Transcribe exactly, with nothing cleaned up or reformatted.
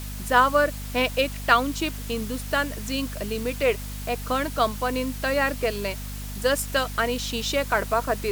जावर हें एक township Hindustan zinc limited हे खण कंपनीन तयार केल्लें, जस्त आनी शिंशें काडपा खातीर.